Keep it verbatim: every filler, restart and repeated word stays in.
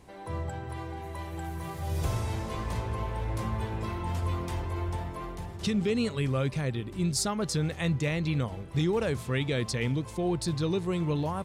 Conveniently located in Somerton and Dandenong, the Auto Frigo team look forward to delivering reliable